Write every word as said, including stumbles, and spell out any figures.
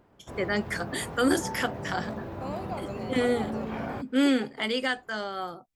来てなんか楽しかった。楽しかったね。ありがとう。うん、ありがとう。